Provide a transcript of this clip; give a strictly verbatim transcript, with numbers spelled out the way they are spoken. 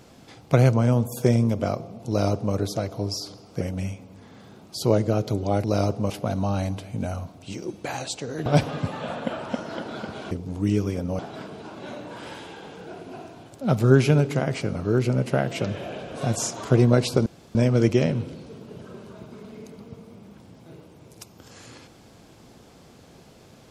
But I have my own thing about loud motorcycles. They me. So I got to watch loud much my mind, you know, you bastard. It really annoyed. Aversion, attraction, aversion, attraction. That's pretty much the name of the game.